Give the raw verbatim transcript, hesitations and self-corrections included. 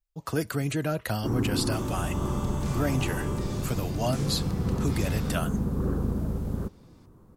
click Grainger dot com or just stop by. Grainger, for the ones who get it done.